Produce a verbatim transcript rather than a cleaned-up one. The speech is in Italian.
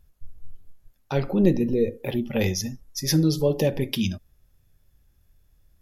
Alcune delle riprese si sono svolte a Pechino.